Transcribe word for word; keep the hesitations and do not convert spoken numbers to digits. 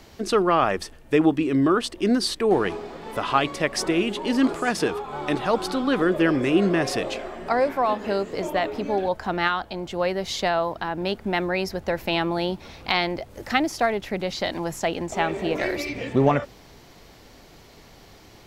Once arrives, they will be immersed in the story. The high-tech stage is impressive and helps deliver their main message. Our overall hope is that people will come out, enjoy the show, uh, make memories with their family, and kind of start a tradition with Sight and Sound Theaters. We want to